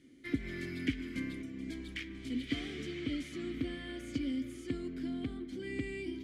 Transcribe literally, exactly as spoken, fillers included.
An emptiness so vast yet so complete.